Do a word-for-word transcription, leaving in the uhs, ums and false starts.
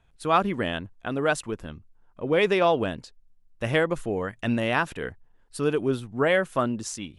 So out he ran, and the rest with him. Away they all went, the hare before, and they after, so that it was rare fun to see.